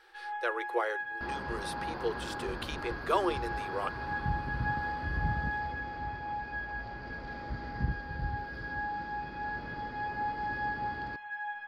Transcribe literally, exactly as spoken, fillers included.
that required numerous people just to keep him going in the run.